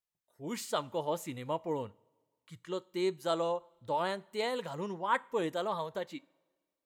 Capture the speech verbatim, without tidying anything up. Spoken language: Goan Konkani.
खूश सामको हो सिनेमा पळोवन. कितलो तेंप जालो दोळ्यांत तेल घालून वाट पळयतालों हांव ताची.